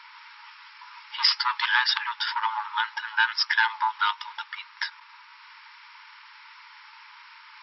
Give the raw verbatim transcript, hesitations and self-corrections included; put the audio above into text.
He stood irresolute for a moment and then scrambled out of the pit.